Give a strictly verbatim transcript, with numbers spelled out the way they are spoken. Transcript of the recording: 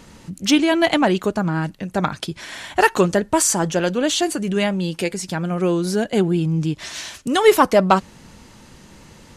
Gillian è Mariko Tama- Tamaki. Racconta il passaggio all'adolescenza di due amiche che si chiamano Rose e Wendy. Non vi fate abbattere